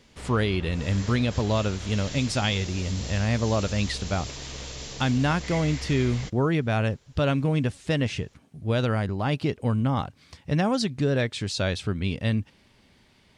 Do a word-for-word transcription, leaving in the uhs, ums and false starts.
afraid and, and bring up a lot of, you know, anxiety, and, and I have a lot of angst about. I'm not going to worry about it, but I'm going to finish it, whether I like it or not. And that was a good exercise for me. And